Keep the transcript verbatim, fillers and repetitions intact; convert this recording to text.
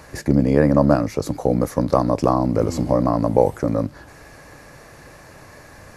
diskrimineringen av människor som kommer från ett annat land eller som har en annan bakgrund än